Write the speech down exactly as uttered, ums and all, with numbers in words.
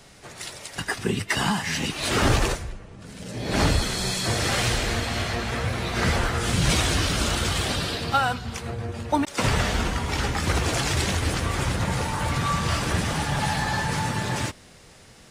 Как прикажете. А, у меня...